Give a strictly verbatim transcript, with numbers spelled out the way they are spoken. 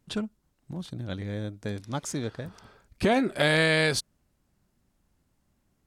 שלו. כמו שנראה לי, מקסי וכאלה. כן,